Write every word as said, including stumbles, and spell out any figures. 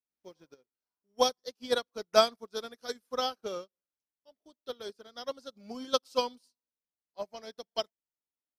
voorzitter. Wat ik hier heb gedaan, voorzitter, en ik ga u vragen om goed te luisteren. En daarom is het moeilijk soms om vanuit de partij